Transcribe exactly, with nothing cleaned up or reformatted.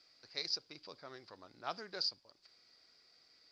the case of people coming from another discipline,